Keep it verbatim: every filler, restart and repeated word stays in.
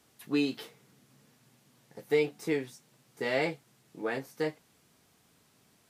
week. I think Tuesday, Wednesday.